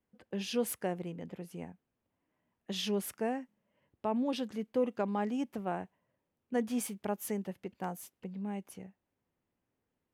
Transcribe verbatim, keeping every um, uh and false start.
Жесткое время, друзья. Жесткое. Поможет ли только молитва на десять процентов, пятнадцать процентов, понимаете?